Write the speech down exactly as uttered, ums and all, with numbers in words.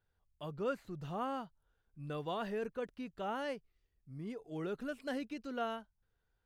अगं सुधा, नवा हेअरकट की काय? मी ओळखलंच नाही की तुला!